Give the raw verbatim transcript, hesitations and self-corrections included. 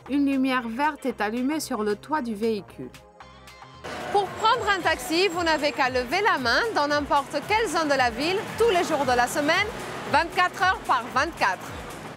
Une lumière verte est allumée sur le toit du véhicule. Pour prendre un taxi, vous n'avez qu'à lever la main dans n'importe quelle zone de la ville, tous les jours de la semaine, vingt-quatre heures par vingt-quatre.